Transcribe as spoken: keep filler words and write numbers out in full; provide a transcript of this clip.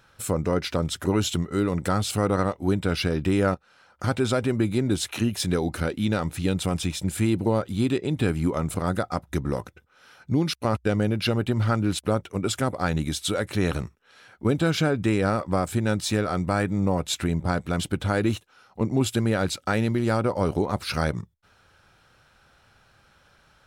von Deutschlands größtem Öl- und Gasförderer Wintershall Dea, hatte seit dem Beginn des Kriegs in der Ukraine am vierundzwanzigsten Februar jede Interviewanfrage abgeblockt. Nun sprach der Manager mit dem Handelsblatt und es gab einiges zu erklären. Wintershall Dea war finanziell an beiden Nord Stream Pipelines beteiligt und musste mehr als eine Milliarde Euro abschreiben.